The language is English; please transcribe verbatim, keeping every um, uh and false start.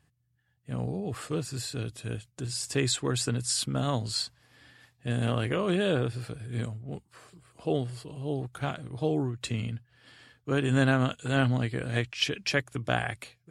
you know, oh, this, uh, this tastes worse than it smells. And they're like, oh, yeah, you know, whole whole whole routine. But and then I'm then I'm like, I ch- check the back.